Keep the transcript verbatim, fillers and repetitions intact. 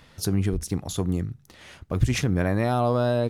celý život s tím osobním. Pak přišli mileniálové,